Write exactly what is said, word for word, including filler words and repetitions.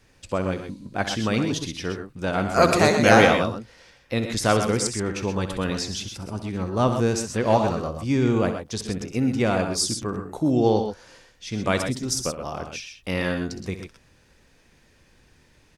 by my actually my English teacher that I'm from, okay, Mary yeah. Ellen. And because I was very spiritual in my twenties, and she thought, oh, you're going to love this. They're all going to love you. I'd just been to India. I was super cool. She invites me to the Sweat Lodge, and they